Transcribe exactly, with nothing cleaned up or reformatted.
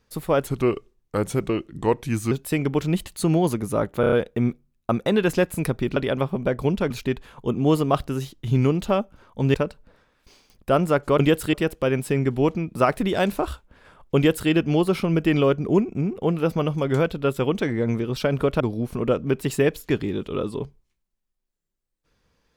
so vor, als hätte, als hätte Gott diese zehn Gebote nicht zu Mose gesagt, weil im, am Ende des letzten Kapitels, die einfach vom Berg runter steht, und Mose machte sich hinunter, um den hat. Dann sagt Gott, und jetzt redet jetzt bei den zehn Geboten, sagte die einfach, und jetzt redet Mose schon mit den Leuten unten, ohne dass man nochmal gehört hat, dass er runtergegangen wäre. Es scheint Gott hat gerufen oder mit sich selbst geredet oder so.